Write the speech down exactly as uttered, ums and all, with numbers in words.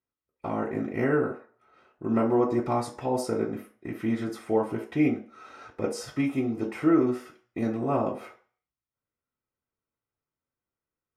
are in error. Remember what the Apostle Paul said in Ephesians four fifteen, but speaking the truth in love.